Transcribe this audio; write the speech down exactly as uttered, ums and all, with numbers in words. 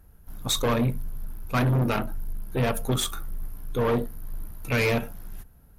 osgoi, blaenhonddan, gaeafgwsg, doe, dreier